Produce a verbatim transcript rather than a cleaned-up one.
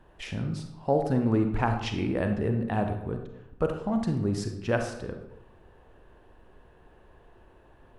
haltingly patchy and inadequate, but hauntingly suggestive.